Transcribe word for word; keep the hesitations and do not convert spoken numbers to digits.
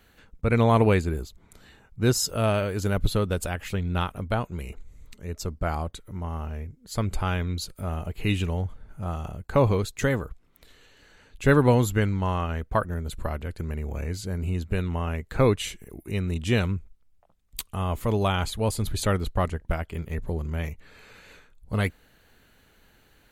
but in a lot of ways it is. This uh, is an episode that's actually not about me. It's about my sometimes uh, occasional uh, co-host, Traver. Traver Bowe's been my partner in this project in many ways, and he's been my coach in the gym uh, for the last, well, since we started this project back in April and May. When I